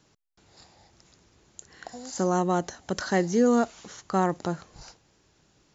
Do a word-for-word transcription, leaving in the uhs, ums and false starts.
салават подходила в carpe